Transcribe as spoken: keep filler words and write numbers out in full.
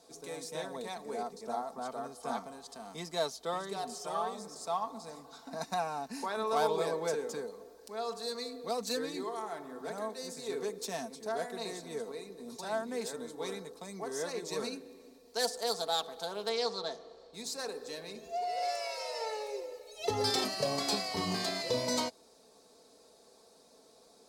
Can't wait. Can't wait to get out and start flapping his tongue. He's got stories. He's got and stories and songs and quite a little, quite a little wit, wit too. too. Well, Jimmy. Well, Jimmy. Here you are on your record you know, debut. This is your big chance. The entire your record debut. The entire nation is waiting to cling to your every word. What say, Jimmy? This is an opportunity, isn't it? You said it, Jimmy. Yay! Yay!